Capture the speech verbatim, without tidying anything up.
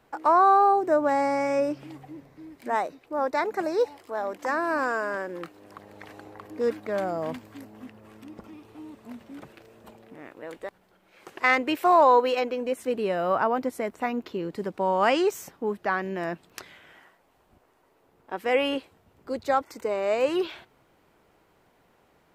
all the way. Right, well done, Kali. Well done. Good girl. Right, well done. And before we ending this video, I want to say thank you to the boys who've done uh, a very good job today.